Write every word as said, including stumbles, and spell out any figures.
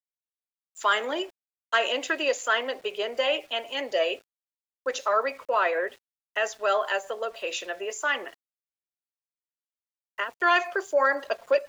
Finally, I enter the assignment begin date and end date, which are required, as well as the location of the assignment. After I've performed a quick